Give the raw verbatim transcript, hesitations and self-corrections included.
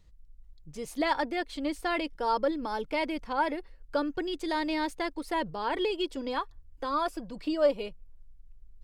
जिसलै अध्यक्ष ने साढ़े काबल मालकै दे थाह्‌र कंपनी चलाने आस्तै कुसै बाह्‌रले गी चुनेआ तां अस दुखी होए हे।